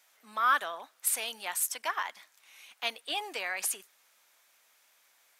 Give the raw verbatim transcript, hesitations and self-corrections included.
model saying yes to God. And in there, I see